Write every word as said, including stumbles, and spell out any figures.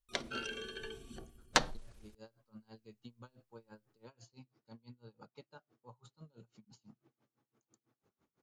La calidad tonal del timbal puede alterarse cambiando de baqueta o ajustando la afinación.